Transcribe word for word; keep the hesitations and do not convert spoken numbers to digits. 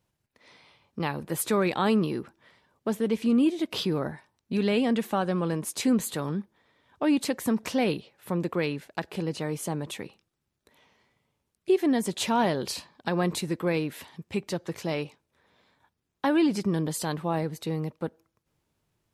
Now, the story I knew was that if you needed a cure, you lay under Father Mullen's tombstone, or you took some clay from the grave at Killajerry Cemetery. Even as a child, I went to the grave and picked up the clay. I really didn't understand why I was doing it, but